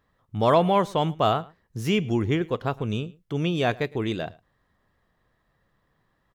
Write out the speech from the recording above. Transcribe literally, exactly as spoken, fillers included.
মৰমৰ চম্পা যি বুঢ়ীৰ কথা শুনি তুমি ইয়াকে কৰিলা